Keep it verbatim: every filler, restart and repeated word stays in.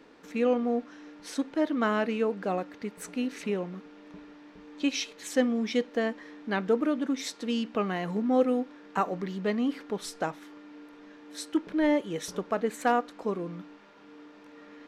filmu Super Mario galaktický film. Těšit se můžete na dobrodružství plné humoru a oblíbených postav. Vstupné je sto padesát korun.